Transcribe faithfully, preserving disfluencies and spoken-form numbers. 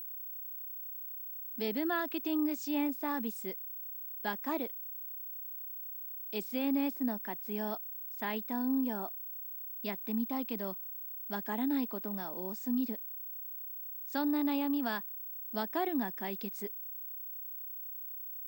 ウェブマーケティング支援サービス、わかる。エスエヌエス の活用、サイト運用。やってみたいけど、わからないことが多すぎる。そんな悩みは、わかるが解決。